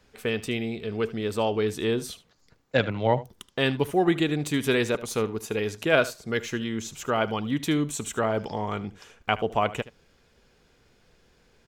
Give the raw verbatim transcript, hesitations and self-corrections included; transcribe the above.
Fantini, and with me as always is Evan Worrell. And before we get into today's episode with today's guest, make sure you subscribe on YouTube, subscribe on Apple Podcasts.